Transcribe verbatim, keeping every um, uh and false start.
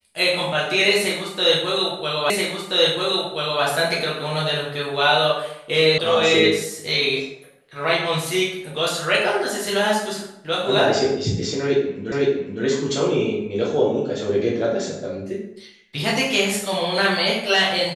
eh, compartir ese gusto del juego, juego, ese gusto del juego, juego bastante, creo que uno de los que he jugado, eh, otro Ah, sí. es eh, Rainbow Six Ghost Recon, no sé si lo has, pues, lo has Anda, jugado. ese, ese- ese no, le- no le- no lo he escuchado ni, ni lo he jugado nunca. ¿Sobre qué trata exactamente? Fíjate que es como una mezcla